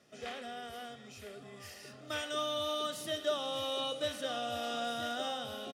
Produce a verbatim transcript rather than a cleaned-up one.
درم شدی منو صدا بزن